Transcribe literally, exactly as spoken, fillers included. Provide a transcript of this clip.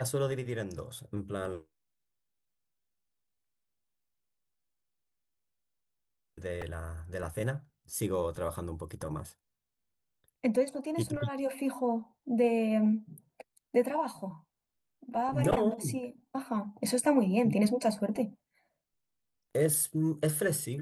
suelo dividir en dos. En plan, de la, de la cena, sigo trabajando un poquito más. Entonces, ¿no ¿Y tienes un tú? horario fijo de, de trabajo? Va variando No, así. Ajá, eso está muy bien, tienes mucha suerte. es, mm, es flexible.